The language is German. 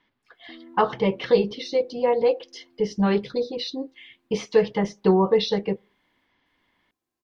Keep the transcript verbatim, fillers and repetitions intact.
Auch der kretische Dialekt des Neugriechischen ist durch das dorische